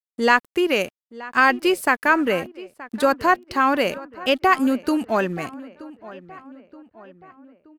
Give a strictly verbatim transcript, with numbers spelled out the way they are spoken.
ᱞᱟᱹᱠᱛᱤ ᱨᱮ ᱟᱹᱨᱡᱤ ᱥᱟᱠᱟᱢ ᱨᱮ ᱡᱚᱛᱷᱟᱛ ᱴᱷᱟᱶ ᱨᱮ ᱮᱴᱟᱜ ᱧᱩᱛᱩᱢ ᱚᱞ ᱢᱮ ᱾